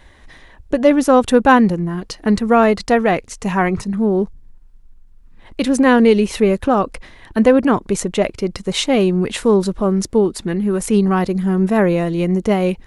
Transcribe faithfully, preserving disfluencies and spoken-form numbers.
But they resolved to abandon that and to ride direct to Harrington Hall. It was now nearly three o'clock, and they would not be subjected to the shame which falls upon sportsmen who are seen riding home very early in the day,